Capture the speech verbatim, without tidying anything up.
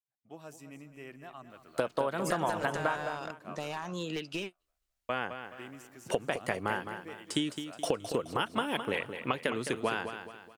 Bu hazinenin değerini anladılar. เติบโตทั้งสมองทั้งร่างว่าผมแปลกใจมากที่คนส่วนมากๆเลยมักจะรู้สึกว่า